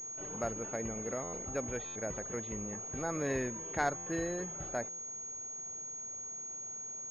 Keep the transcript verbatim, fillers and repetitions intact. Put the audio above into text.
bardzo fajną grą i dobrze się gra tak rodzinnie. Mamy karty, tak